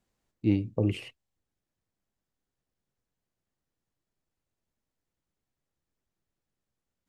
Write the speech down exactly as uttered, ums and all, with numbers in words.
ايه قول لي.